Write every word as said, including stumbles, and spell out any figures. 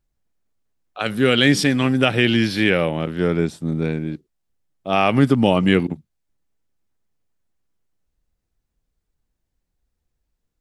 A violência em nome da religião. A violência em nome da religião. Ah, muito bom, amigo.